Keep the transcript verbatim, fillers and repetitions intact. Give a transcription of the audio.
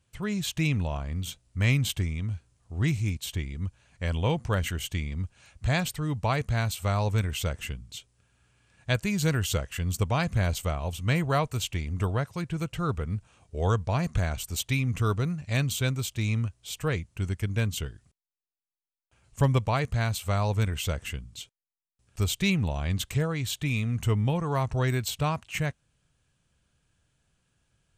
Three steam lines, main steam, reheat steam, and low-pressure steam, pass through bypass valve intersections. At these intersections, the bypass valves may route the steam directly to the turbine or bypass the steam turbine and send the steam straight to the condenser. From the bypass valve intersections, the steam lines carry steam to motor-operated stop check